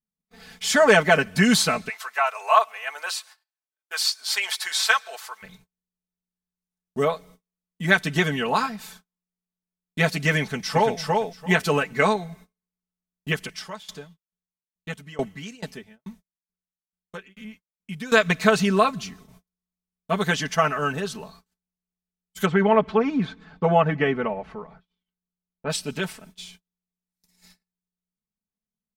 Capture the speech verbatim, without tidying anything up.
Surely I've got to do something for God to love me. I mean, this, this seems too simple for me. Well, you have to give him your life. You have to give him control. control. You have to let go. You have to trust him. You have to be obedient to him. But you, you do that because he loved you, not because you're trying to earn his love. It's because we want to please the one who gave it all for us. That's the difference.